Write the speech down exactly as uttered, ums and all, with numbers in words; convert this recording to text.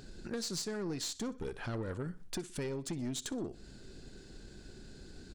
necessarily stupid, however, to fail to use tools.